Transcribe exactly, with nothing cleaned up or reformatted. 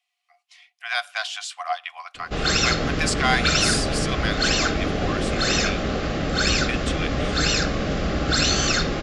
You know, that, that's just what I do all the time. But, but this guy, he's still managing money, of course. He's really deep into it.